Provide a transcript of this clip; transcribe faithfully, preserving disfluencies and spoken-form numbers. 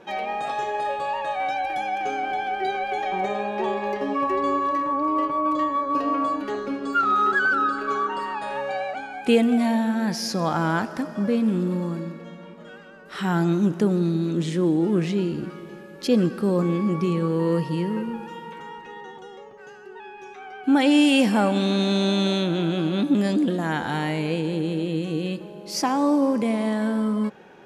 Tiếng Nga xõa tóc bên nguồn, hàng tùng rủ rỉ trên cồn điều hiu. Mây hồng ngừng lại sau đèo,